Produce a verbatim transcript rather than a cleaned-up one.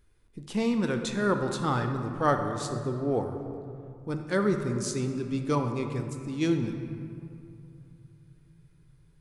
It came at a terrible time in the progress of the war, when everything seemed to be going against the Union.